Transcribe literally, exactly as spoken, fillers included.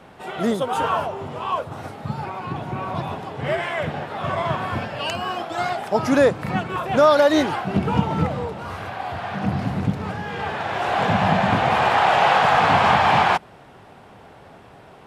Lee. Enculé. Non, la ligne.